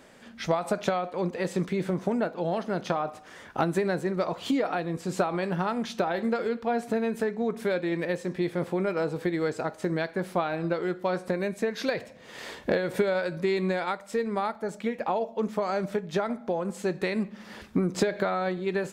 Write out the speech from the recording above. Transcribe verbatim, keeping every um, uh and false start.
Schwarzer Chart und S und P fünfhundert, orangener Chart ansehen, dann sehen wir auch hier einen Zusammenhang. Steigender Ölpreis tendenziell gut für den S und P fünfhundert, also für die U S-Aktienmärkte, fallender Ölpreis tendenziell schlecht. Äh, für den Aktienmarkt, das gilt auch und vor allem für Junk Bonds, denn circa jedes